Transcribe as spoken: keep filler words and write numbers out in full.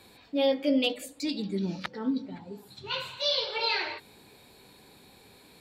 ഞങ്ങൾക്ക് നെക്സ്റ്റ് ഇത് നോക്കാം ഗൈസ്.